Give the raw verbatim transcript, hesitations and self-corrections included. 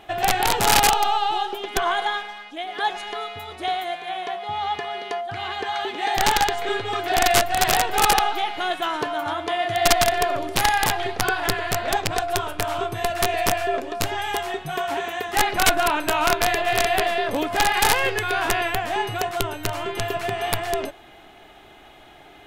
बोली ज़हरा ये अश्क मुझे दे दो, बोली ज़हरा ये अश्क मुझे दे दो, ये खजाना मेरे हुसैन का है, ये खजाना मेरे हुसैन का है, ये खजाना मेरे हुसैन का है, ये खजाना मेरे।